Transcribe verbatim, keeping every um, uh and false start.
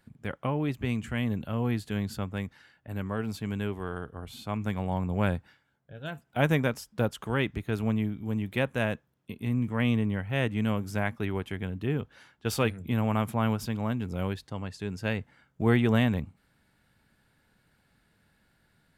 They're always being trained and always doing something, an emergency maneuver or something along the way. And that, I think that's that's great, because when you when you get that ingrained in your head, you know exactly what you're going to do. Just like, mm-hmm. you know, when I'm flying with single engines, I always tell my students, hey, where are you landing?